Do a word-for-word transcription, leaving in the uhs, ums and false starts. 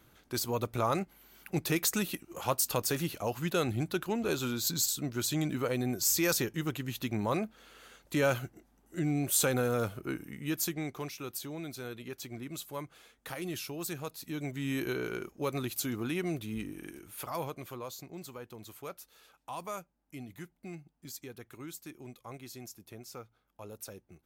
Das war der Plan. Und textlich hat es tatsächlich auch wieder einen Hintergrund. Also es ist, wir singen über einen sehr, sehr übergewichtigen Mann, der in seiner jetzigen Konstellation, in seiner jetzigen Lebensform keine Chance hat, irgendwie äh, ordentlich zu überleben. Die Frau hat ihn verlassen und so weiter und so fort. Aber in Ägypten ist er der größte und angesehenste Tänzer aller Zeiten.